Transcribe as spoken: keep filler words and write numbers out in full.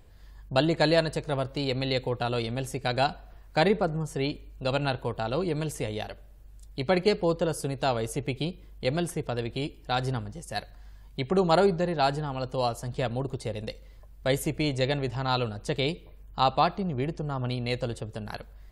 బల్లి కళ్యాణ చక్రవర్తి ఎమ్మెల్యే కోటాలో ఎమ్మెల్సీ కాగా కర్రి పద్మశ్రీ గవర్నర్ కోటాలో ఎమ్మెల్సీ అయ్యారు. ఇప్పటికే పోతుల సునీత వైసీపీకి ఎమ్మెల్సీ పదవికి రాజీనామా చేశారు. ఇప్పుడు మరో ఇద్దరి రాజీనామాలతో ఆ సంఖ్య మూడుకు చేరింది. వైసీపీ జగన్ విధానాలు నచ్చకే ఆ పార్టీని వీడుతున్నామని నేతలు చెబుతున్నారు.